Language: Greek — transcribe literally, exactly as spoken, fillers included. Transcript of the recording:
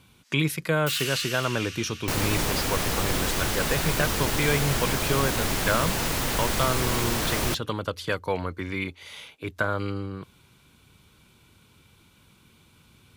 Κλήθηκα σιγά σιγά να μελετήσω τους μύθους που αρχιτεκτονίζουν στην αρχαία τέχνη, κάτι το οποίο έγινε πολύ πιο εντατικά όταν ξεκίνησα το μεταπτυχιακό μου, επειδή ήταν